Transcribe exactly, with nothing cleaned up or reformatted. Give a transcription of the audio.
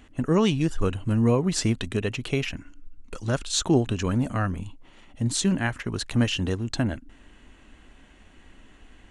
In early youthhood, Monroe received a good education, but left school to join the Army, and soon after was commissioned a lieutenant.